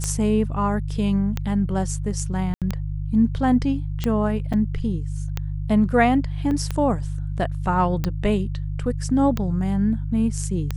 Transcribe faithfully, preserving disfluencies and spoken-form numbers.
save our King, and bless this land in plenty, joy, and peace, and grant henceforth that foul debate twixt noble men may cease.